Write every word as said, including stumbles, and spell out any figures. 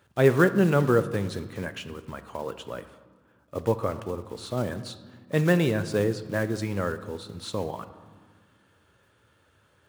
I have written a number of things in connection with my college life, a book on political science, and many essays, magazine articles, and so on.